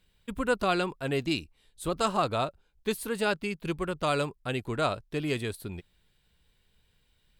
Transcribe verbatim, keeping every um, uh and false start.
త్రిపుట తాళం అనేది స్వతహాగా తిస్ర జాతి త్రిపుట తాళం అని కూడా తెలియజేస్తుంది.